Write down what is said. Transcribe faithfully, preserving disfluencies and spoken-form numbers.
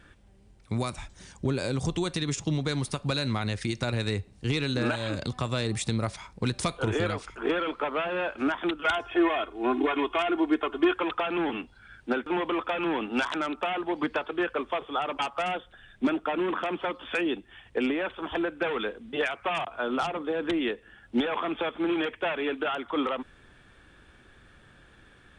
واضح. والخطوات اللي باش تقوموا بها مستقبلا معناها في اطار هذا غير القضايا اللي باش تم رفعها ولا تفكروا في رفعها؟ غير القضايا نحن دعاة حوار ونطالب بتطبيق القانون، نلزمه بالقانون. نحن نطالب بتطبيق الفصل أربعة عشر من قانون خمسة وتسعين اللي يسمح للدولة بإعطاء الأرض هذه مئة وخمسة وثمانين هكتار هي البيع الكل.